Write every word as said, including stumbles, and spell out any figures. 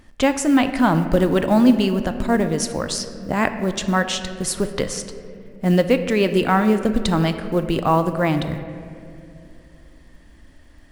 Jackson might come, but it would only be with a part of his force, that which marched the swiftest, and the victory of the Army of the Potomac would be all the grander.